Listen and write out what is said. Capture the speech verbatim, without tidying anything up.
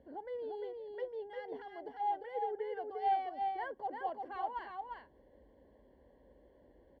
เขาไม่มีไม่มีงานทำเหมือนตัวเองไม่ได้ดูดีแบบตัวเองแล้วกดกดเขาอ่ะ